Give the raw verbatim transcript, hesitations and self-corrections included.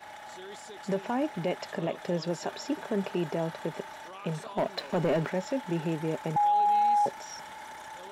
The five debt collectors were subsequently dealt with in court for their aggressive behavior and efforts.